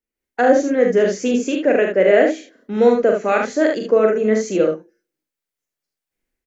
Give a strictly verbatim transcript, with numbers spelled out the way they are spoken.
És un exercici que requereix molta força i coordinació.